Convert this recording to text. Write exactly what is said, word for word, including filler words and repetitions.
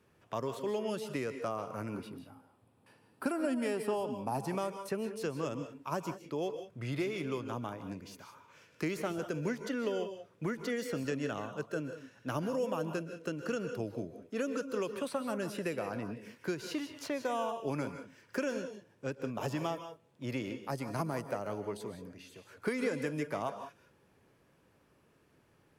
바로 솔로몬 시대였다라는 것입니다. 그런 의미에서 마지막 정점은 아직도 미래의 일로 남아있는 것이다. 더 이상 어떤 물질로, 물질 성전이나 어떤 나무로 만든 어떤 그런 도구, 이런 것들로 표상하는 시대가 아닌 그 실체가 오는 그런 어떤 마지막 일이 아직 남아있다라고 볼 수가 있는 것이죠. 그 일이 언제입니까?